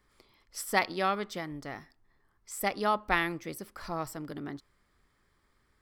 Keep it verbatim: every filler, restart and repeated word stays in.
Set your agenda. Set your boundaries. Of course, I'm going to mention